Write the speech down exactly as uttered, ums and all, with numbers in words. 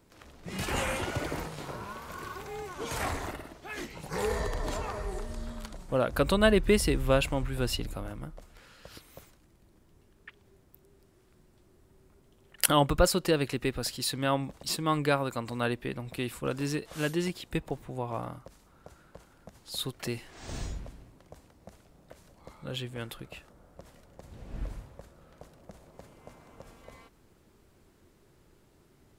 Voilà, quand on a l'épée, c'est vachement plus facile quand même. Hein. Alors, on peut pas sauter avec l'épée parce qu'il se met en, il se met en garde quand on a l'épée. Donc il faut la, dés la déséquiper pour pouvoir euh, sauter. Là j'ai vu un truc.